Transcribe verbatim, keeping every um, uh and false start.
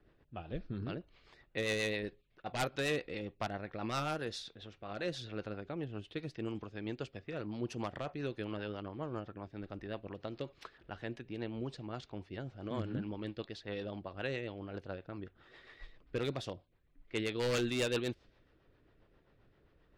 Vale. Uh-huh. ¿Vale? Eh, aparte, eh, para reclamar es, esos pagarés, esas letras de cambio, esos cheques, tienen un procedimiento especial, mucho más rápido que una deuda normal, una reclamación de cantidad. Por lo tanto, la gente tiene mucha más confianza, ¿no? Uh-huh. En el momento que se da un pagaré o una letra de cambio. ¿Pero qué pasó? Que llegó el día del vencimiento